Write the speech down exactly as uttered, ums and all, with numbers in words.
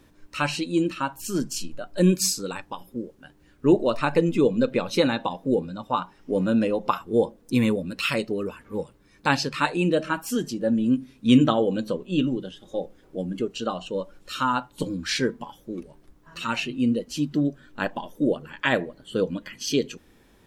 他是因他自己的恩慈来保护我们。如果他根据我们的表现来保护我们的话，我们没有把握，因为我们太多软弱了。但是他因着他自己的名引导我们走义路的时候，我们就知道说他总是保护我，他是因着基督来保护我，来爱我的，所以我们感谢主。